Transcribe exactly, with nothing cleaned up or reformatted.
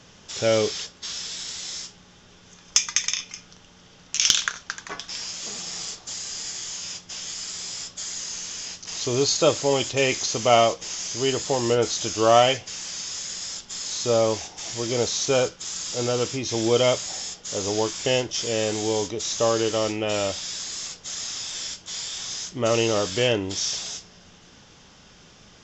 tote, so this stuff only takes about three to four minutes to dry. So we're going to set another piece of wood up as a workbench, and we'll get started on uh, mounting our bins.